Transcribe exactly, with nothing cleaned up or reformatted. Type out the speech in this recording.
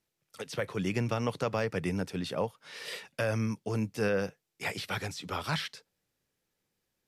Zwei Kolleginnen waren noch dabei, bei denen natürlich auch. Ähm, und äh, ja, ich war ganz überrascht.